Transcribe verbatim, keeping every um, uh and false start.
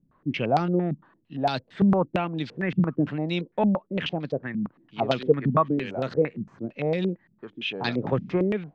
שלנו, לעצור אותם לפני שמתכננים, או איך שמתכננים. אבל כשמדובר באזרחי ישראל, אני חושב